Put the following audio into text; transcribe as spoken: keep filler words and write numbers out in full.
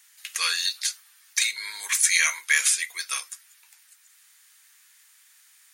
Deud dim wrthi am beth ddigwyddodd.